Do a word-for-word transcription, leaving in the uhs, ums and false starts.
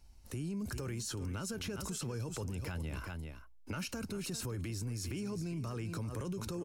Tým, ktorí sú na začiatku svojho podnikania. Naštartujte svoj biznis s výhodným balíkom produktov